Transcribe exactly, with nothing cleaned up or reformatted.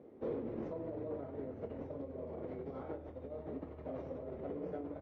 صلى الله عليه وسلم صلى الله عليه وعلى صلاته وسلم